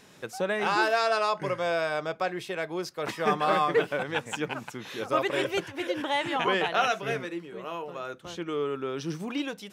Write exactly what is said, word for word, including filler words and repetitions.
Il y a de soleil. Ah non, non, non, pour me, me pas lucher la gousse quand je suis en mangue. Merci en tout cas. Bon, vite, vite, vite, vite une brève et on oui. va. Ah, la brève, elle est mieux. Oui. Là, on va toucher ouais. le, le... Je, je vous lis le titre.